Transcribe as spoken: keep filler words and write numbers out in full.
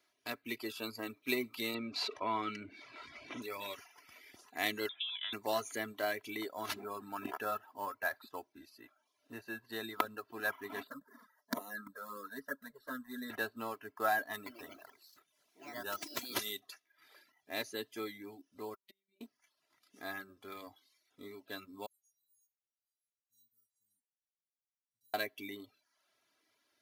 applications and play games on your Android and watch them directly on your monitor or desktop P C. This is really wonderful application, and uh, this application really does not require anything else. You just need S H O U dot T V and uh, you can watch directly